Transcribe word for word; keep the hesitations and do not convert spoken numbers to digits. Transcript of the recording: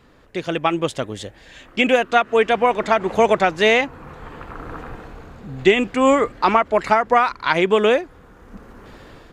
খালি বান ব্যৱস্থা কৰিছে কিন্তু এটা পৰিতাপৰ কথা দুখৰ কথা যে ড্ৰেইনটোৰ আমাৰ পথাৰৰ পৰা আহিবলৈ